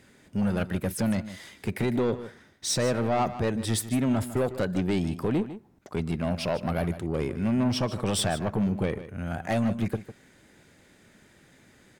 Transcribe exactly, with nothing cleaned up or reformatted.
una dell'applicazione che credo serva per gestire una flotta di veicoli, quindi non so, magari tu hai, non, non so che cosa serva, comunque è un'applicazione